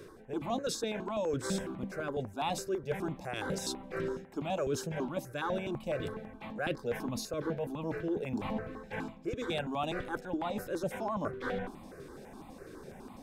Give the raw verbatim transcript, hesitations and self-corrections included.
They've run the same roads, but traveled vastly different paths. Kometo is from the Rift Valley in Kenya, Radcliffe from a suburb of Liverpool, England. He began running after life as a farmer.